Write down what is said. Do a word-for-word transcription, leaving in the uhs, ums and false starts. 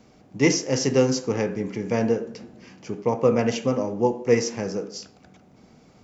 These accidents could have been prevented through proper management of workplace hazards